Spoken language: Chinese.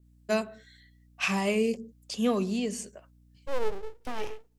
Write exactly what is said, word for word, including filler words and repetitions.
还挺有意思的。嗯，对。